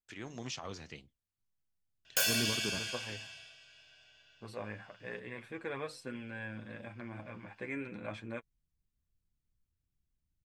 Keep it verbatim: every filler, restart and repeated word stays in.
في اليوم ومش عاوزها تاني. قول لي برضو ده رأيك. صحيح، ده صحيح. هي الفكرة بس إن إحنا مح- محتاجين عشان